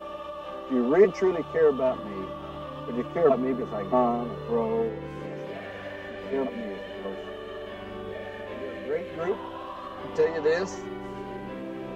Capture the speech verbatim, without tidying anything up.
If you really truly care about me, but you care about me because I run or throw, you care about me as a person. You're a great group. I'll tell you this.